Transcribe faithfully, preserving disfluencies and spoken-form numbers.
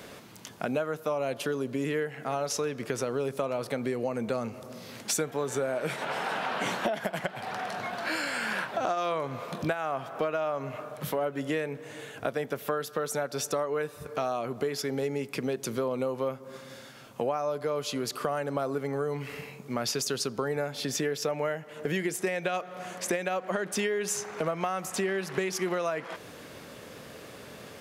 I never thought I'd truly be here, honestly, because I really thought I was going to be a one and done. Simple as that. um, now, but um, before I begin, I think the first person I have to start with, uh, who basically made me commit to Villanova, a while ago, she was crying in my living room. My sister Sabrina, she's here somewhere. If you could stand up, stand up. Her tears and my mom's tears basically were like,